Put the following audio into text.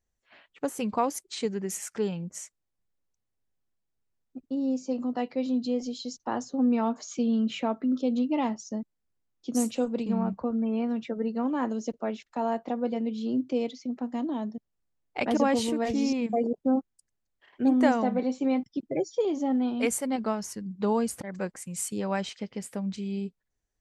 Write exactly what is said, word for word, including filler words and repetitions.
Tipo assim, qual o sentido desses clientes? E sem contar que hoje em dia existe espaço home office em shopping que é de graça. Que não te obrigam a Sim. comer, não te obrigam nada. Você pode ficar lá trabalhando o dia inteiro sem pagar nada. É que Mas eu o povo acho vai disso que. faz isso num Então, estabelecimento que precisa, né? esse negócio do Starbucks em si, eu acho que é questão de